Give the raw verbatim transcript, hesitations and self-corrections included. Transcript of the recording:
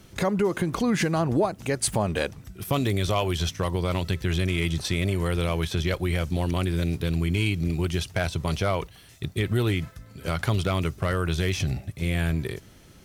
come to a conclusion on what gets funded. Funding is always a struggle. I don't think there's any agency anywhere that always says, yeah, we have more money than, than we need and we'll just pass a bunch out. It, it really uh, comes down to prioritization. And it,